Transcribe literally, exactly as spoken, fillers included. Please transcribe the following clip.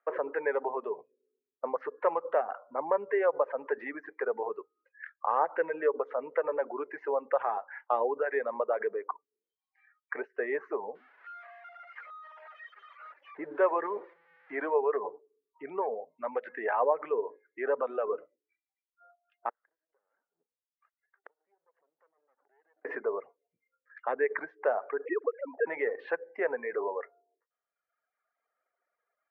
ಸಂತನಿರಬಹುದು, ನಮ್ಮ ಸುತ್ತಮುತ್ತ ನಮ್ಮಂತೆಯೇ ಒಬ್ಬ ಸಂತ ಜೀವಿಸುತ್ತಿರಬಹುದು. ಆತನಲ್ಲಿ ಒಬ್ಬ ಸಂತನನ್ನ ಗುರುತಿಸುವಂತಹ ಆ ಔದಾರ್ಯ ನಮ್ಮದಾಗಬೇಕು. ಕ್ರಿಸ್ತ ಯೇಸು ಇದ್ದವರು ಇರುವವರು ಇನ್ನೂ ನಮ್ಮ ಜೊತೆ ಯಾವಾಗಲೂ ಇರಬಲ್ಲವರು, ಪ್ರೇರೇಪಿಸಿದವರು. ಅದೇ ಕ್ರಿಸ್ತ ಪ್ರತಿಯೊಬ್ಬ ಸಂತನಿಗೆ ಶಕ್ತಿಯನ್ನು ನೀಡುವವರು.